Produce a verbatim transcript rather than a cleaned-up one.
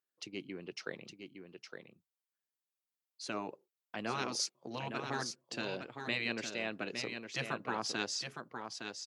to get you into training, to get you into training. So I know so, that was a little bit hard to hard maybe understand, to but it's a different process, different process